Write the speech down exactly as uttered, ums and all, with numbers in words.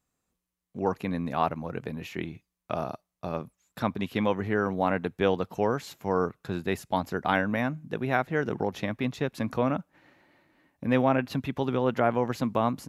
working in the automotive industry. Uh, a company came over here and wanted to build a course for, because they sponsored Ironman that we have here, the World Championships in Kona. And they wanted some people to be able to drive over some bumps